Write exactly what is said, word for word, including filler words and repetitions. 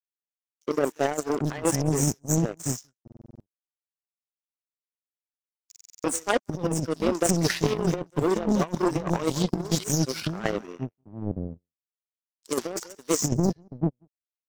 Zeitpunkt, zu dem das geschehen wird, Brüder, brauchen wir euch nicht zu schreiben. Ihr selbst wisst,